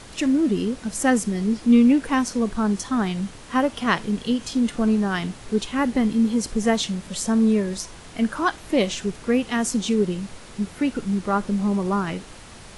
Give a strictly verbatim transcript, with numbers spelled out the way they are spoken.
Mister Moody of Sesmond, near Newcastle upon Tyne, had a cat in eighteen twenty-nine, which had been in his possession for some years, and caught fish with great assiduity, and frequently brought them home alive.